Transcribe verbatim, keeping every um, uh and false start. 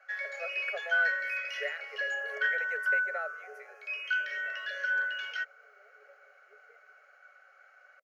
Fucking come on, just jacking it. We're gonna get taken off YouTube.